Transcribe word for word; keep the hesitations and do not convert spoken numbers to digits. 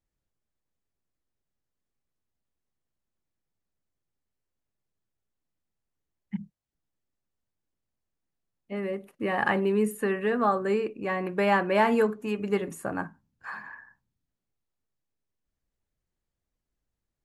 Evet, yani annemin sırrı vallahi yani beğenmeyen yok diyebilirim sana.